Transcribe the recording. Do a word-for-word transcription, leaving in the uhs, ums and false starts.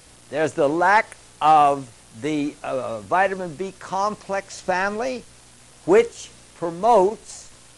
There's the lack of the uh, vitamin B complex family, which promotes